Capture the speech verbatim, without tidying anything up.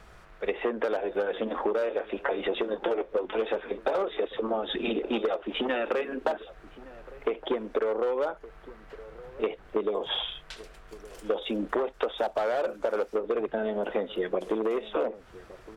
presenta las declaraciones juradas de la fiscalización de todos los productores afectados y hacemos y, y la oficina de rentas es quien prorroga este, los los impuestos a pagar para los productores que están en emergencia. A partir de eso